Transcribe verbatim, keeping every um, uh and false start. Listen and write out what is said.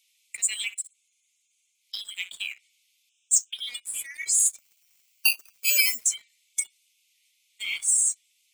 because I like all that I can. So I'm going to first add this.